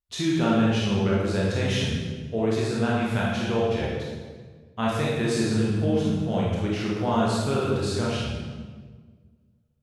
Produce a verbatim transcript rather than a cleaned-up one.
two-dimensional representation, or it is a manufactured object. I think this is an important point which requires further discussion.